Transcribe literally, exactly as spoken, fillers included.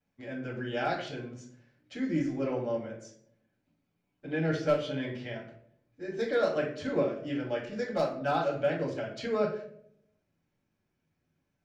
and the reactions to these little moments. An interception in camp. Think about like Tua, even like you think about not a Bengals guy. Tua